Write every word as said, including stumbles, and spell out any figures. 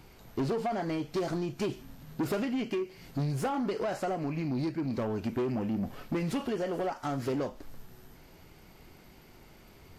ezofana na éternité. Vous savez dire que Nzambe ou asala molimo yepe muta récupérer molimo mais nzoto ezali kola enveloppe.